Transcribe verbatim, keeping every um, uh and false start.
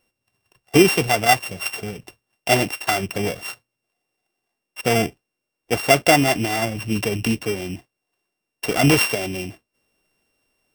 who should have access to it, and it's time to live. So, reflect on that now as we go deeper in to understanding